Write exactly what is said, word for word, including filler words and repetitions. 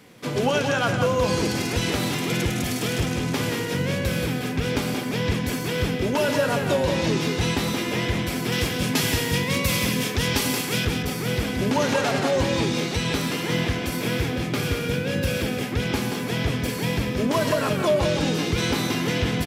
O anjo era torto. O anjo era torto. O anjo era torto. O anjo era torto.